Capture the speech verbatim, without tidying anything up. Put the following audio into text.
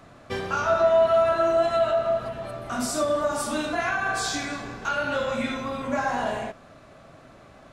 I'm so lost without you. I know you were right.